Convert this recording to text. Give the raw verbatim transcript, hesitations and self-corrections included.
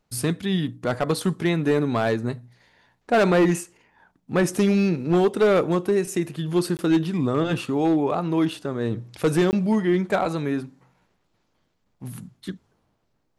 sempre acaba surpreendendo mais, né? Cara, mas, mas tem um- uma outra, uma outra receita aqui de você fazer de lanche ou à noite também. Fazer hambúrguer em casa mesmo.